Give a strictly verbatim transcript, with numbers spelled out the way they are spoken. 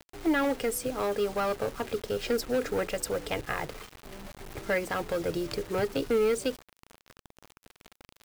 And now we can see all the available applications, which widgets we can add. For example, the YouTube music,